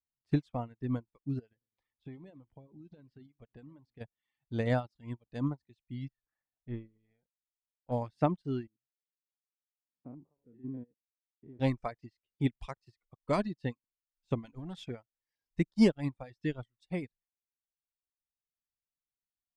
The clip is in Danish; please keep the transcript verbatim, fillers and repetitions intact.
tilsvarende det, man får ud af det. Så jo mere man prøver at uddanne sig i, hvordan man skal lære at træne, hvordan man skal spise, øh, og samtidig med rent faktisk helt praktisk at gøre de ting, som man undersøger, det giver rent faktisk det resultat,